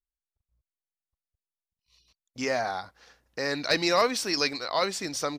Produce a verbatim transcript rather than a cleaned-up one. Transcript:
Yeah. And I mean, obviously, like obviously, in some